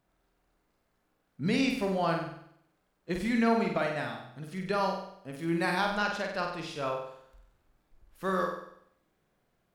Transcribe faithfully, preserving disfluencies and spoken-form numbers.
Me, for one, if you know me by now, and if you don't, if you have not checked out this show, for